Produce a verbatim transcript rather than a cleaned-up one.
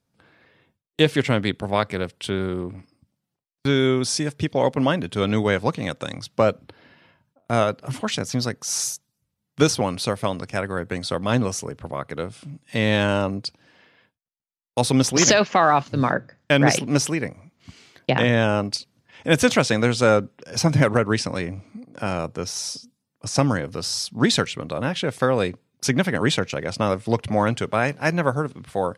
if you're trying to be provocative to to see if people are open-minded to a new way of looking at things. But uh, unfortunately, it seems like s- this one sort of fell into the category of being sort of mindlessly provocative and also misleading. So far off the mark. And right. mis- misleading. Yeah. And and it's interesting. There's a something I read recently, uh, this a summary of this research that's been done. Actually, a fairly significant research, I guess. Now I've looked more into it, but I, I'd never heard of it before.